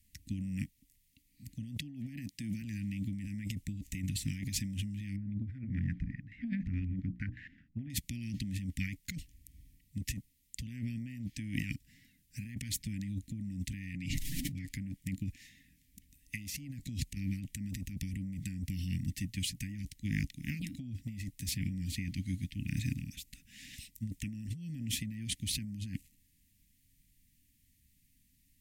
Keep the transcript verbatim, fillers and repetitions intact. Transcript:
kun, kun on tullut vedettyä välillä, niin kuin mitä mekin puhuttiin tuossa aikaisemmin, semmoisia niin kuin hölmöjä treenejä. Mm. Tavallaan, että olisi palautumisen paikka, mutta sitten tulee vaan mentyä ja repästyä niin kuin kunnon treeni, vaikka nyt niin kuin, ei siinä kohtaa välttämättä tapahdu mitään pahaa, mutta sitten jos sitä jatkuu ja jatkuu ja jatkuu, niin sitten se oma sietokyky tulee sieltä vastaan. Mutta mä oon huomannut siinä joskus semmoisen